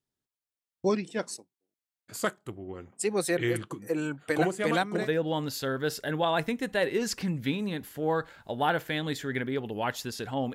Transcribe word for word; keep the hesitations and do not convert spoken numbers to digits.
Boris Jackson. Exacto, pues bueno. Sí, pues el, el, el pela, ¿cómo se llama? Pelambre. Available on the service. And while I think that that is convenient for a lot of families who are going to be able to watch this at home,